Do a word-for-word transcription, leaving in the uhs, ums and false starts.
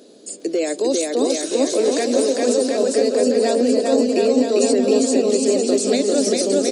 de agosto, de agosto colocando colocando colocando metros metros metros